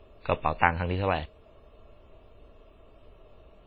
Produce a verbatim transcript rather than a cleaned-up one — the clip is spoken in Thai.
กระเป๋าตังค์ครั้งที่เท่าไหร่